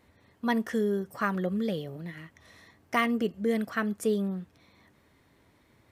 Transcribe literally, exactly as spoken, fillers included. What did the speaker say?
มันคือความล้มเหลวนะคะการบิดเบือนความจริง